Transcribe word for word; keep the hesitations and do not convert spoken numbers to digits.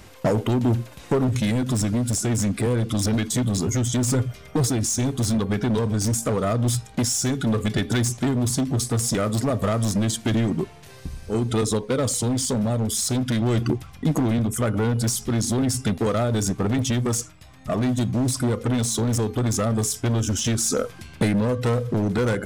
Ao todo, foram quinhentos e vinte e seis inquéritos remetidos à Justiça, com seiscentos e noventa e nove instaurados e cento e noventa e três termos circunstanciados lavrados neste período. Outras operações somaram cento e oito, incluindo flagrantes, prisões temporárias e preventivas, além de busca e apreensões autorizadas pela Justiça. Em nota, o delegado